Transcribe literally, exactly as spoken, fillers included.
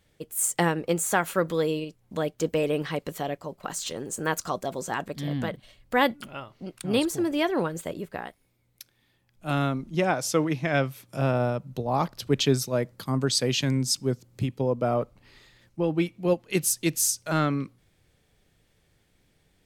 it's um, insufferably like debating hypothetical questions, and that's called Devil's Advocate. Mm. But Brad, oh. n- oh, name some cool. of the other ones that you've got. Um, yeah, so we have uh, Blocked, which is like conversations with people about. Well, we well, it's it's um,